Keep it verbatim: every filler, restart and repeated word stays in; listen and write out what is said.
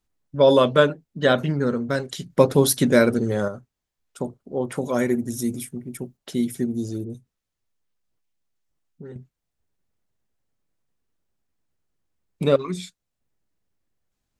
Vallahi ben ya bilmiyorum, ben Kick Buttowski derdim ya. Çok o çok ayrı bir diziydi çünkü çok keyifli bir diziydi. Hı. Ne olmuş?